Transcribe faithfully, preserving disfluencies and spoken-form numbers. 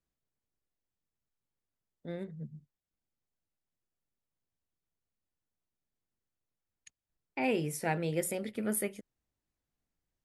Uhum. É isso, amiga. Sempre que você